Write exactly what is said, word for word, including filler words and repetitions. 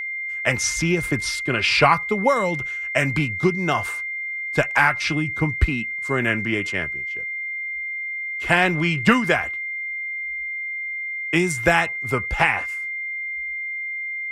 and see if it's going to shock the world and be good enough to actually compete for an N B A championship. Can we do that? Is that the path?